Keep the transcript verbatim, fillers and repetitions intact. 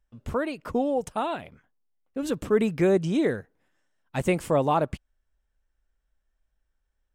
a pretty cool time. It was a pretty good year, I think, for a lot of people.